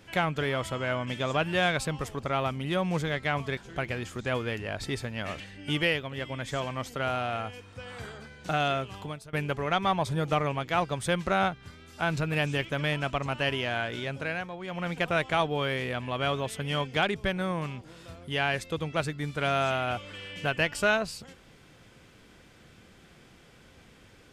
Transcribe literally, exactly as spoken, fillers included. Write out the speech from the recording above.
Country, ja ho sabeu, amb Miquel Batlle, que sempre es portarà la millor música country perquè disfruteu d'ella, sí senyor. I bé, com ja coneixeu la nostra eh, començament de programa amb el senyor Darrell McCall, com sempre, ens anirem directament a per matèria i entrarem avui amb una miqueta de cowboy, amb la veu del senyor Gary Pennun. Ja és tot un clàssic dintre de Texas.